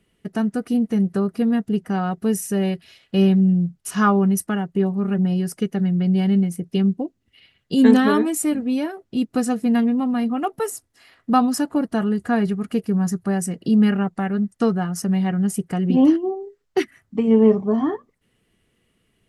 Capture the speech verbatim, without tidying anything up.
tanto que intentó que me aplicaba pues eh, em, jabones para piojos, remedios que también vendían en ese tiempo y nada Ujú. me servía y pues al final mi mamá dijo, no, pues vamos a cortarle el cabello porque ¿qué más se puede hacer? Y me raparon toda, o sea, me dejaron así calvita. ¿Qué? ¿De verdad?